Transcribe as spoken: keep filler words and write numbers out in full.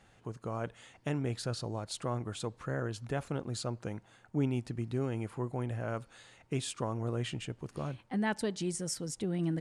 with God and makes us a lot stronger. So prayer is definitely something we need to be doing if we're going to have a strong relationship with God. And that's what Jesus was doing in the